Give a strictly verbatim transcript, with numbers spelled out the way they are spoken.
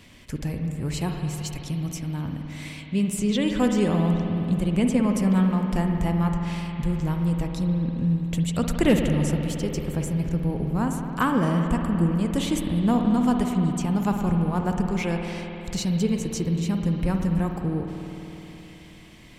Tutaj mówiłaś, ach, jesteś taki emocjonalny. Więc jeżeli chodzi o inteligencję emocjonalną, ten temat był dla mnie takim czymś odkrywczym osobiście. Ciekawa jestem, jak to było u Was, ale tak ogólnie też jest no, nowa definicja, nowa formuła, dlatego że w tysiąc dziewięćset siedemdziesiątym piątym roku